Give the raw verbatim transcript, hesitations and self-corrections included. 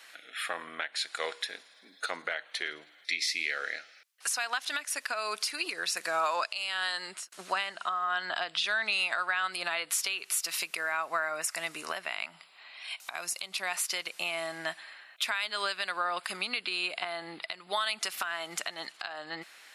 from Mexico to come back to D C area? So I left Mexico two years ago and went on a journey around the United States to figure out where I was going to be living. I was interested in trying to live in a rural community and, and wanting to find an, an